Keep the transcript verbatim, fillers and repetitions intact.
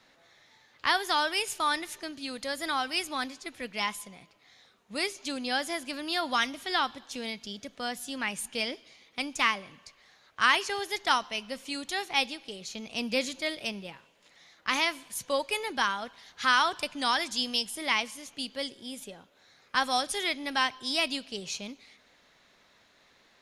I was always fond of computers and always wanted to progress in it. Whiz Juniors has given me a wonderful opportunity to pursue my skill and talent. I chose the topic, the future of education in digital India. I have spoken about how technology makes the lives of people easier. I've also written about e-education